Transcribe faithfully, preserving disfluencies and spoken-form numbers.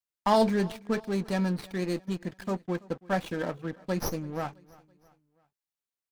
Aldridge quickly demonstrated he could cope with the pressure of replacing Russ.